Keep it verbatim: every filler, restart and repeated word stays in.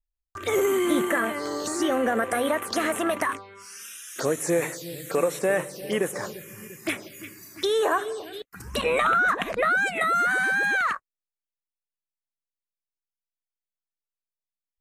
いかん、シオンがまたイラつき始めた。こいつ殺していいですか？いいよ。ってノーノーノー